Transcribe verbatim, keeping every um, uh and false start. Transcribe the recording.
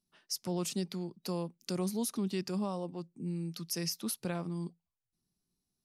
spoločne tú, to, to rozlúsknutie toho alebo m, tú cestu správnu